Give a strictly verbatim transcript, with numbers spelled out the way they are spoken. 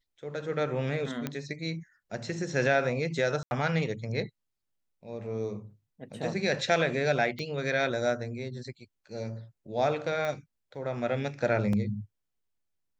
छोटा छोटा रूम है उसको हम्म। जैसे कि अच्छे से सजा देंगे, ज्यादा सामान नहीं रखेंगे। और अ, अच्छा। जैसे कि अच्छा लगेगा, लाइटिंग वगैरह लगा देंगे, जैसे कि वॉल का थोड़ा मरम्मत करा लेंगे।